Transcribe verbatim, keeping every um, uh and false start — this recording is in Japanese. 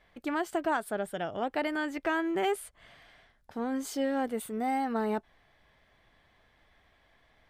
できましたが、そろそろお別れの時間です。今週はですね、まあやっ